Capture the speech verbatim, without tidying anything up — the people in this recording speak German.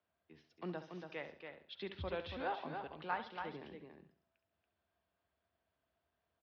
Und das, und das Geld, Geld steht vor der Tür und wird gleich klingeln.